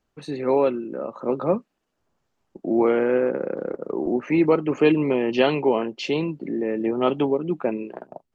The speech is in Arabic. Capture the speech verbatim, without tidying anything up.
سكورسيزي هو اللي اخرجها. و... وفي برضو فيلم جانجو انشيند ليوناردو برضو كان